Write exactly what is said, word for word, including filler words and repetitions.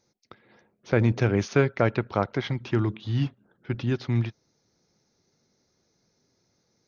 Sein Interesse galt der praktischen Theologie, für die er zum